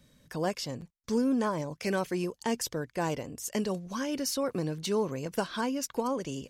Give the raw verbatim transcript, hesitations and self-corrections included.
collection, Blue Nile can offer you expert guidance and a wide assortment of jewelry of the highest quality